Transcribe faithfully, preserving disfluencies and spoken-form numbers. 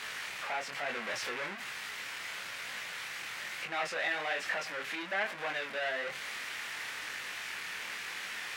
classify the rest of them. You can also analyze customer feedback. One of the